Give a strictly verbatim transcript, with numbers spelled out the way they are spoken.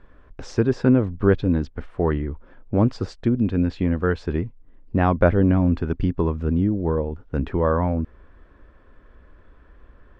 A citizen of Britain is before you, once a student in this university, now better known to the people of the New World than to our own.